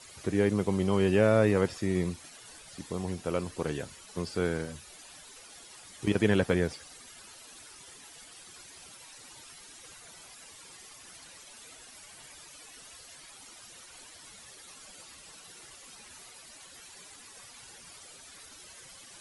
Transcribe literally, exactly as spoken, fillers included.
Me gustaría irme con mi novia allá y a ver si, si podemos instalarnos por allá. Entonces, tú ya tienes la experiencia.